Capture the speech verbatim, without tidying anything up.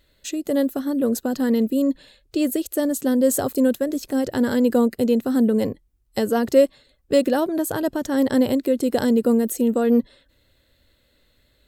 verschiedenen Verhandlungsparteien in Wien die Sicht seines Landes auf die Notwendigkeit einer Einigung in den Verhandlungen. Er sagte: Wir glauben, dass alle Parteien eine endgültige Einigung erzielen wollen.